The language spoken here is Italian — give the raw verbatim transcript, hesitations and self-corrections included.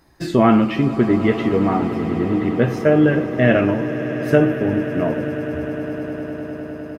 Stesso anno cinque dei dieci romanzi divenuti bestseller erano self-help novel.